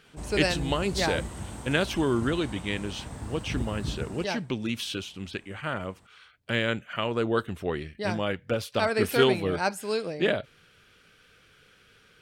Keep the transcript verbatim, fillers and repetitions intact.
So It's then yeah. mindset, and that's where we really begin is what's your mindset? What's your Yeah. belief systems that you have, and how are they working for you? In Yeah. my best How are they Doctor serving you? Phil Absolutely. yeah.